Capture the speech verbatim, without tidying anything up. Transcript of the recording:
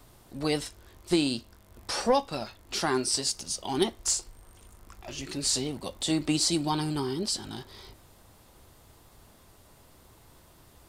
with the proper transistors on it. As you can see, we've got two B C one oh nines and a